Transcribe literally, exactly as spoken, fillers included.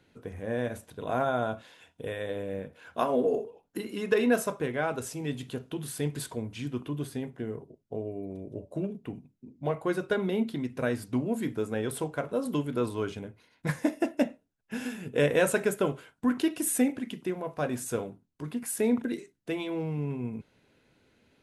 terrestre lá. É... Ah, o- e e daí nessa pegada, assim, né, de que é tudo sempre escondido, tudo sempre o- oculto, uma coisa também que me traz dúvidas, né? Eu sou o cara das dúvidas hoje, né? É essa questão. Por que que sempre que tem uma aparição, por que que sempre tem um